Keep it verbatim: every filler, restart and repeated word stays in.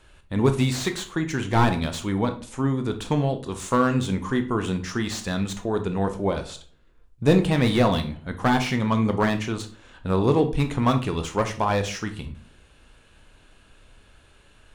And with these six creatures guiding us, we went through the tumult of ferns and creepers and tree stems toward the northwest. Then came a yelling, a crashing among the branches, and a little pink homunculus rushed by us shrieking.